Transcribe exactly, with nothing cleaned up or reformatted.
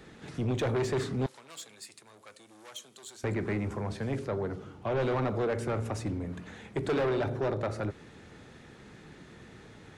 y muchas veces no conocen el sistema educativo uruguayo, entonces hay que pedir información extra. Bueno, ahora lo van a poder acceder fácilmente. Esto le abre las puertas a los